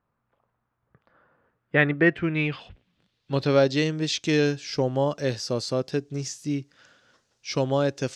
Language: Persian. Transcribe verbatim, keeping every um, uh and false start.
یعنی بتونی متوجه این بشی که شما احساساتت نیستی، شما اتفاق